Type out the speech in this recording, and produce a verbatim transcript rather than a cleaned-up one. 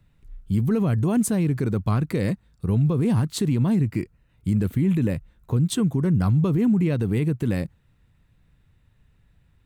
இவ்வளவு அட்வான்ஸ் ஆயிருக்கிறத பார்க்க ரொம்பவே ஆச்சரியமா இருக்கு. இந்த ஃபீல்டுல கொஞ்சம் கூட நம்பவே முடியாத வேகத்துல